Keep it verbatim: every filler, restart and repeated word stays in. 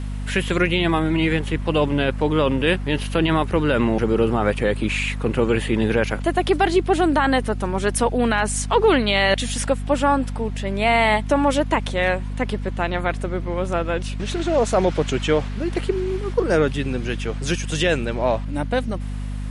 Wszyscy w rodzinie mamy mniej więcej podobne poglądy, więc to nie ma problemu, żeby rozmawiać o jakichś kontrowersyjnych rzeczach. Te takie bardziej pożądane to to może co u nas ogólnie, czy wszystko w porządku, czy nie. To może takie, takie pytania warto by było zadać. Myślę, że o samopoczuciu, no i takim ogólnie rodzinnym życiu, z życiu codziennym, o. Na pewno